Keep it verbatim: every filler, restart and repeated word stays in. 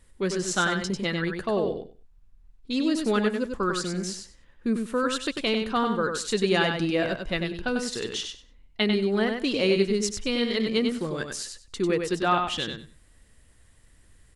was assigned to Henry Cole. He was one of the persons who first became converts to the idea of penny postage, and he lent the aid of his pen and influence to its adoption.